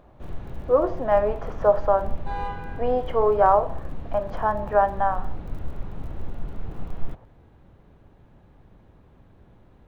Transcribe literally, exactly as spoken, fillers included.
Rosemary Tessensohn, Wee Cho Yaw, and Chandran Nair.